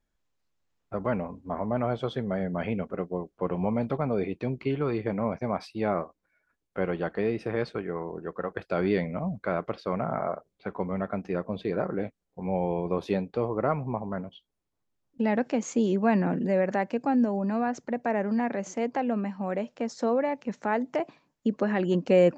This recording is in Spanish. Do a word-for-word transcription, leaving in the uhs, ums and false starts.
Ah, bueno, más o menos eso sí me imagino, pero por, por un momento cuando dijiste un kilo dije, no, es demasiado. Pero ya que dices eso, yo, yo creo que está bien, ¿no? Cada persona se come una cantidad considerable, como doscientos gramos más o menos. Claro que sí. Bueno, de verdad que cuando uno va a preparar una receta, lo mejor es que sobre, a que falte y pues alguien quede